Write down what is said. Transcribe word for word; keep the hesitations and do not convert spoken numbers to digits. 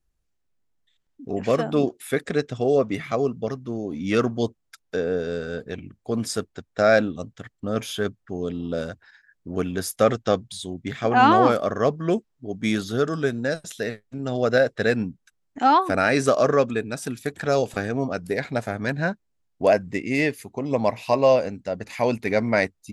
ف وبرضو فكرة هو بيحاول برضو يربط الكونسبت بتاع الانتربرنورشيب وال والستارت ابس، وبيحاول ان هو اه يقرب له وبيظهره للناس لان هو ده ترند. اه فانا عايز اقرب للناس الفكرة وافهمهم قد ايه احنا فاهمينها، وقد ايه في كل مرحلة انت بتحاول تجمع